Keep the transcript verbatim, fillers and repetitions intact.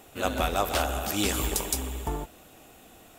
la palabra viejo.